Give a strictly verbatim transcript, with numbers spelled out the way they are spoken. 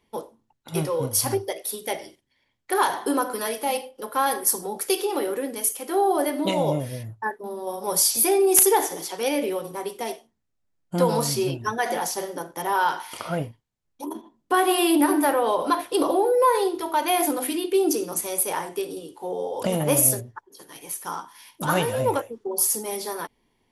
えっと、喋ったり聞いたりが上手くなりたいのか、そう、目的にもよるんですけど、でえも、え、あの、もう自然にスラスラ喋れるようになりたいと、もうんうんうん。し考えてらっしゃるんだったら、はい。やっぱり、なんだろう。まあ、今、オンラインとかで、そのフィリピン人の先生相手に、こえう、なんかレッスンえ、あるじゃないですか。ああはいいうのがはいはい。結構おすすめじゃない。